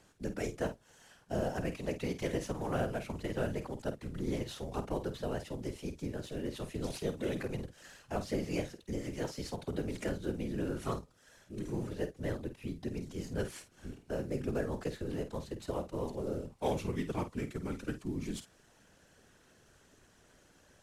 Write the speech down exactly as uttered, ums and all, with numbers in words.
de Païta, euh, avec une actualité récemment, la, la Chambre territoriale des comptes a publié son rapport d'observation définitive sur la gestion financière de la commune. Alors c'est les, exer- les exercices entre deux mille quinze et deux mille vingt. Vous, vous êtes maire depuis deux mille dix-neuf, euh, mais globalement, qu'est-ce que vous avez pensé de ce rapport euh... oh, j'ai envie de rappeler que malgré tout, juste